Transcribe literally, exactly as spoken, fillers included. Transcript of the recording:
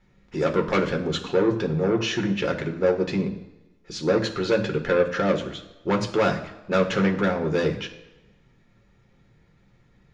The upper part of him was clothed in an old shooting jacket of velveteen. His legs presented a pair of trousers, once black, now turning brown with age.